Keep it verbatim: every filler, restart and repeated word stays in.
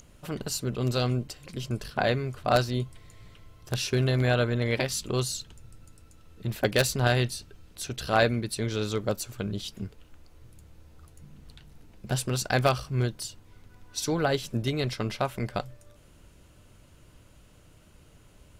ist mit unserem täglichen Treiben quasi das Schöne mehr oder weniger restlos in Vergessenheit zu treiben, beziehungsweise sogar zu vernichten. Dass man das einfach mit so leichten Dingen schon schaffen kann.